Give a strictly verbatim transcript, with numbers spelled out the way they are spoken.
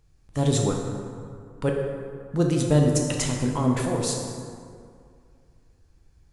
That is well. But would these bandits attack an armed force?